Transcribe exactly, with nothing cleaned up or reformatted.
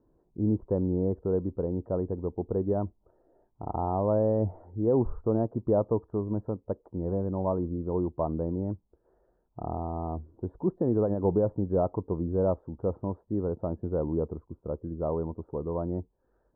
iných tém nie, ktoré by prenikali tak do popredia. Ale je už to nejaký piatok, čo sme sa tak nevenovali vývoju pandémie. A skúste mi to tak nejak objasniť, že ako to vyzerá v súčasnosti, pretože myslím, že aj ľudia trošku stratili záujem o to sledovanie.